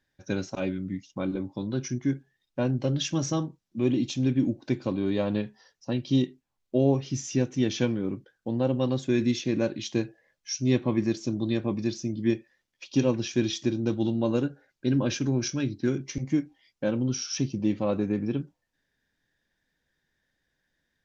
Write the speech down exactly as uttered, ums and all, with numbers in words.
karaktere sahibim büyük ihtimalle bu konuda. Çünkü ben danışmasam böyle içimde bir ukde kalıyor. Yani sanki o hissiyatı yaşamıyorum. Onların bana söylediği şeyler işte şunu yapabilirsin, bunu yapabilirsin gibi fikir alışverişlerinde bulunmaları benim aşırı hoşuma gidiyor. Çünkü yani bunu şu şekilde ifade edebilirim.